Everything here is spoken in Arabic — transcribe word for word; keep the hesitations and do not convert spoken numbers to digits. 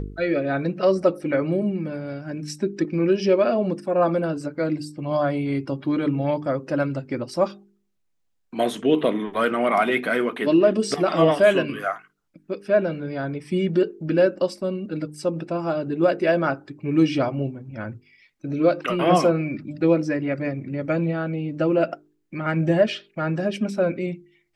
ايوه، يعني انت قصدك في العموم آه، هندسة التكنولوجيا بقى ومتفرع منها الذكاء الاصطناعي، تطوير المواقع والكلام ده كده، صح؟ مظبوط، الله ينور عليك، ايوه كده. والله ده بص، لا اللي هو انا اقصده فعلا، يعني. ف- فعلا يعني في ب- بلاد اصلا الاقتصاد بتاعها دلوقتي قايم على التكنولوجيا عموما يعني. دلوقتي اه. مثلا دول زي اليابان اليابان يعني دولة ما عندهاش ما عندهاش مثلا ايه